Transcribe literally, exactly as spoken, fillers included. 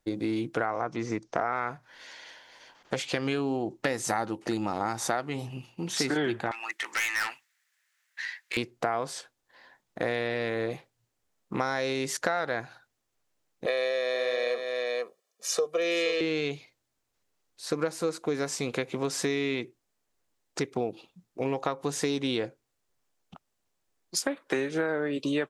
de ir pra lá visitar. Acho que é meio pesado o clima lá, sabe? Não sei Sei. explicar muito bem não. E tal. É... Mas, cara, é... sobre sobre as suas coisas assim, o que é que você, tipo, um local que você iria? Com certeza eu iria